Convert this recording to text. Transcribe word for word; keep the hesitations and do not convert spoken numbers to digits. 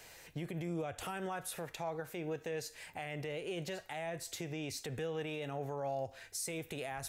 You can do uh, time-lapse photography with this, and uh, it just adds to the stability and overall safety aspect